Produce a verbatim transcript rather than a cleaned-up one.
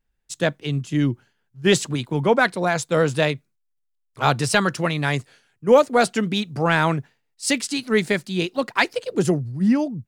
step into this week. We'll go back to last Thursday, uh, December twenty-ninth. Northwestern beat Brown sixty-three fifty-eight. Look, I think it was a real